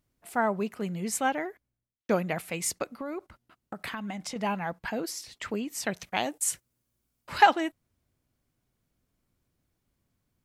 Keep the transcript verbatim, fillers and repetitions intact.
for our weekly newsletter, joined our Facebook group, or commented on our posts, tweets, or threads? Well, it